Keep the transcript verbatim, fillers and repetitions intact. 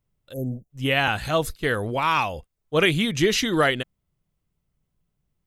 And, yeah, healthcare, wow. What a huge issue right now.